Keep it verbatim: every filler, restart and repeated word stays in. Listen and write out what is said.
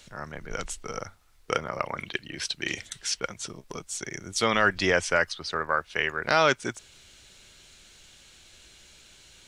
Or maybe that's the, the no, that one did used to be expensive. Let's see. The Zonar D S X was sort of our favorite. Oh, it's it's